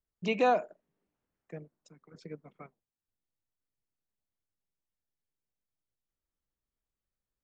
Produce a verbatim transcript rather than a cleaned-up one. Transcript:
جيجا كانت كويسه جدا فعلا.